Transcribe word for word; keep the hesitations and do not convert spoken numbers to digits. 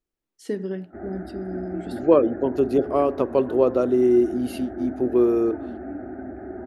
C'est vrai, donc heu, je Tu suis vois? Ils vont te dire: «Ah, tu as pas le droit d'aller ici pour, heu»